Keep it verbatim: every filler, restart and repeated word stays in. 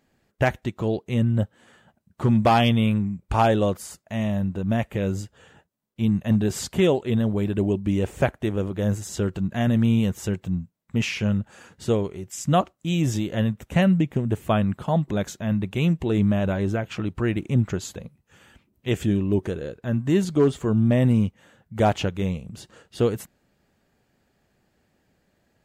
tactical in combining pilots and the mechas in and the skill in a way that it will be effective against a certain enemy and certain mission. So it's not easy, and it can become defined complex, and the gameplay meta is actually pretty interesting if you look at it. And this goes for many gacha games. So it's